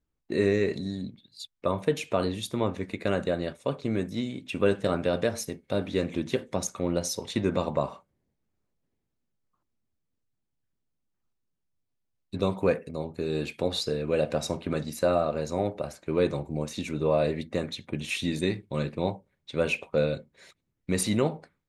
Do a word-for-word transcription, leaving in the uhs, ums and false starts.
Et l- bah, en fait, je parlais justement avec quelqu'un la dernière fois qui me dit, tu vois, le terrain berbère, c'est pas bien de le dire parce qu'on l'a sorti de barbare. Et donc, ouais, donc euh, je pense, euh, ouais, la personne qui m'a dit ça a raison parce que, ouais, donc moi aussi, je dois éviter un petit peu d'utiliser, honnêtement. Tu vois, je, pr- euh, mais sinon.